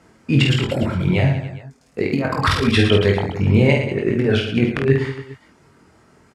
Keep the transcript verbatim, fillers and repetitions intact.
idziesz do kuchni, nie? Jako kto idziesz do tej kuchni, nie? Wiesz, jakby